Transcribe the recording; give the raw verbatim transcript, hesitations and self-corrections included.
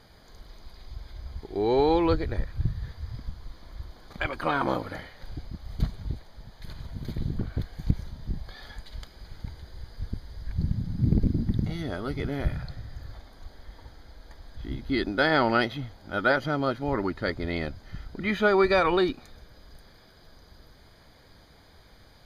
Oh, look at that. Let me climb over there. Yeah, look at that. She's getting down, ain't she? Now that's how much water we taking in. Would you say we got a leak?